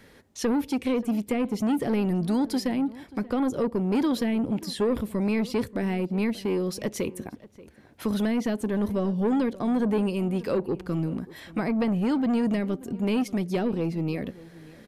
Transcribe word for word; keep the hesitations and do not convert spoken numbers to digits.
Zo hoeft je creativiteit dus niet alleen een doel te zijn, maar kan het ook een middel zijn om te zorgen voor meer zichtbaarheid, meer sales, et cetera. Volgens mij zaten er nog wel honderd andere dingen in die ik ook op kan noemen. Maar ik ben heel benieuwd naar wat het meest met jou resoneerde.